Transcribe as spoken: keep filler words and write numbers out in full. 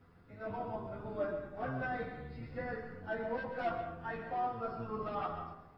In the home of Nubuwwat, one night she says, I woke up, I found Rasulullah.